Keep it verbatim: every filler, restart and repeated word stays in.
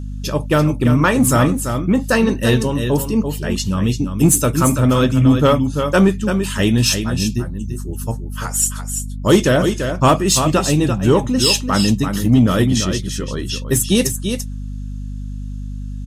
auch gern gemeinsam mit deinen Eltern auf dem gleichnamigen Instagram-Kanal die Lupe, damit du keine spannende Info verpasst. Heute habe ich wieder eine wirklich spannende Kriminalgeschichte für euch. Es geht